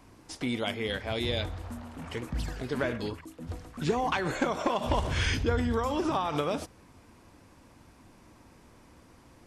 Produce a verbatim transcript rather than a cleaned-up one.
Speed right here. Hell yeah. Drink, drink the Red Bull. Yo, I Yo, he rolls on them. That's